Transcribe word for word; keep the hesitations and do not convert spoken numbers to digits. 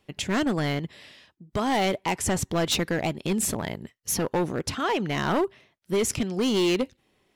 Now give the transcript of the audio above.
adrenaline, but excess blood sugar and insulin. So over time now, this can lead